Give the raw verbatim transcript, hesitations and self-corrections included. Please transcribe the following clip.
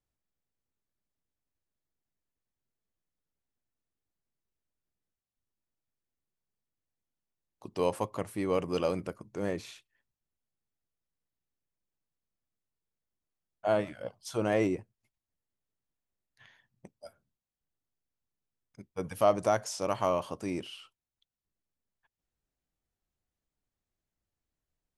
كنت بفكر فيه برضه لو انت كنت ماشي. ايوه ثنائية. انت الدفاع بتاعك الصراحة خطير.